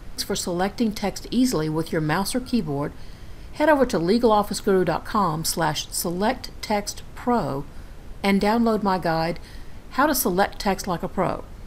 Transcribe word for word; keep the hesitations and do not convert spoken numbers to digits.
For selecting text easily with your mouse or keyboard, head over to LegalOffice Guru dot com slash select text pro and download my guide, How to Select Text Like a Pro.